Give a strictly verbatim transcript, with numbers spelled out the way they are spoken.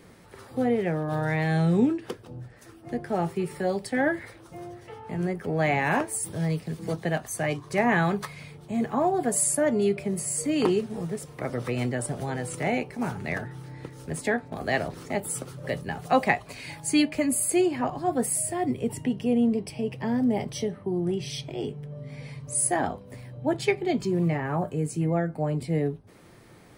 put it around the coffee filter and the glass, and then you can flip it upside down, and all of a sudden you can see, well, this rubber band doesn't want to stay. Come on there, mister. Well, that'll, that's good enough. Okay, so you can see how all of a sudden it's beginning to take on that Chihuly shape. So what you're gonna do now is you are going to